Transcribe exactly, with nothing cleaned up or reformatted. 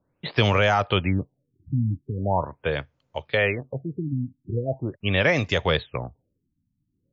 Esiste un reato di morte, ok? Esistono reati inerenti a questo.